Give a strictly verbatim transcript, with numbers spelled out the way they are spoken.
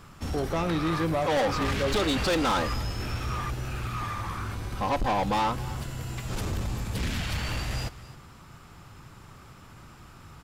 我刚刚已经先把它更新了。这里最奶，好好跑好吗？